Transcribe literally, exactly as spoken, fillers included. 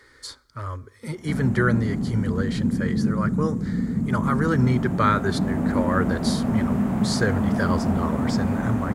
Um, even during the accumulation phase, they're like, well, you know, I really need to buy this new car that's, you know, seventy thousand dollars. And I'm like,